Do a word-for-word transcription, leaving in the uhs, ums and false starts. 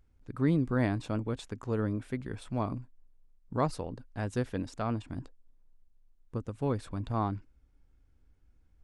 The green branch on which the glittering figure swung rustled as if in astonishment, but the voice went on.